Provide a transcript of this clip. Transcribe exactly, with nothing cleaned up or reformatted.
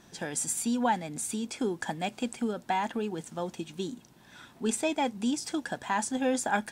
C one and C two connected to a battery with voltage V. We say that these two capacitors are